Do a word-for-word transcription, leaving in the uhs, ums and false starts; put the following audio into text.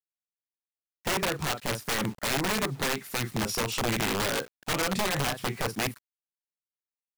Hey there, podcast fam. Are you ready to break free from the social media rut? Hold on to your hats because we've